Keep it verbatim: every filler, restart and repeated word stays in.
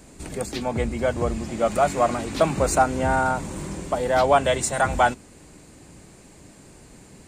Vios lima Gen tiga dua ribu tiga belas warna hitam, pesannya Pak Irawan dari Serang, Banten.